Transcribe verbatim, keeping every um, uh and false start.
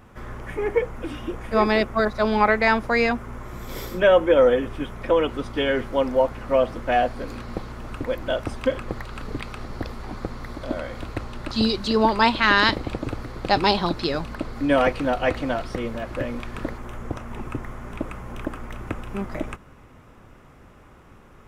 You want me to pour some water down for you? No, I'll be alright. It's just coming up the stairs, one walked across the path and went nuts. Alright. Do you do you want my hat? That might help you. No, I cannot I cannot see in that thing. Okay.